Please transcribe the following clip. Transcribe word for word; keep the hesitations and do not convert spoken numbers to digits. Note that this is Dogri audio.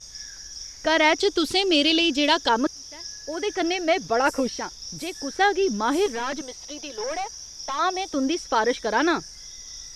घरै च तुसें मेरे लेई जेह्ड़ा कम्म कीता ऐ ओह्दे कन्नै में बड़ा खुश आं। जे कुसै गी माहिर राजमिस्त्री दी लोड़ ऐ तां में तुं'दी सफारश करा ना आं।